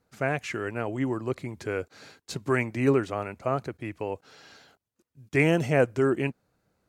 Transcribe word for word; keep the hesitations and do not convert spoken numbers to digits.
manufacturer, and now we were looking to to bring dealers on and talk to people. Dan had their in